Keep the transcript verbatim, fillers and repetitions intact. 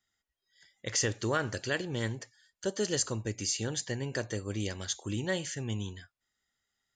Exceptuant aclariment, totes les competicions tenen categoria masculina i femenina.